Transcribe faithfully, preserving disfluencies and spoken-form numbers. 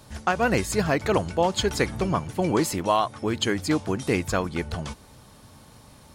艾班尼斯喺吉隆坡出席東盟峰會時話，會聚焦本地就業同